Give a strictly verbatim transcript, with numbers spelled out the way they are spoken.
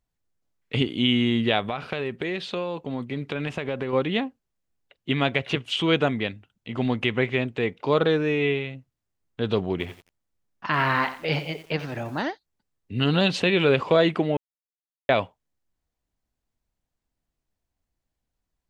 Y, y ya baja de peso, como que entra en esa categoría. Y Makachev sube también. Y como que prácticamente corre de, de Topuria. Ah, ¿es, es- es broma? No, no, en serio, lo dejó ahí como pegado.